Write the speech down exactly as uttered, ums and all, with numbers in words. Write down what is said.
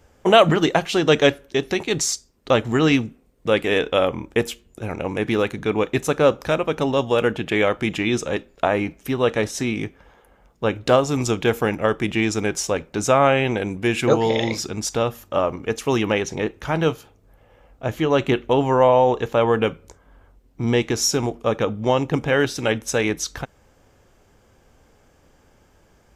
Not really. Actually, like I, I think it's like really like it. Um, it's I don't know, maybe like a good way. It's like a kind of like a love letter to J R P Gs. I I feel like I see like dozens of different R P Gs, and it's like design and visuals okay. and stuff. Um, it's really amazing. It kind of, I feel like it overall, if I were to make a sim like a one comparison, I'd say it's kind